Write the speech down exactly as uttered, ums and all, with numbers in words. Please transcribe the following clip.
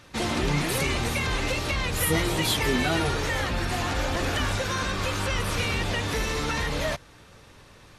Sensibel